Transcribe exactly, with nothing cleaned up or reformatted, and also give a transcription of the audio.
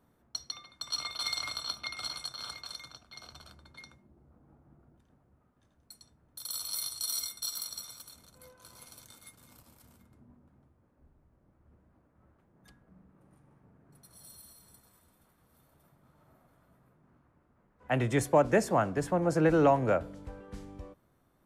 And did you spot this one? This one was a little longer.